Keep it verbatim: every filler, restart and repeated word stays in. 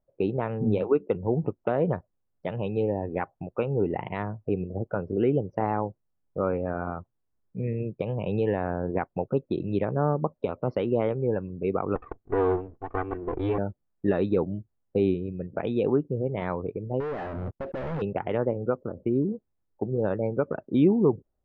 kỹ Ừ. năng giải quyết tình huống thực tế nè, chẳng hạn như là gặp một cái người lạ thì mình phải cần xử lý làm sao, rồi ờ, ừm, chẳng hạn như là gặp một cái chuyện gì đó nó bất chợt nó xảy ra, giống như là mình bị bạo lực đường hoặc là mình bị ờ, lợi dụng, thì mình phải giải quyết như thế nào. Thì em thấy là cái toán hiện tại đó đang rất là thiếu, cũng như là đang rất là yếu luôn.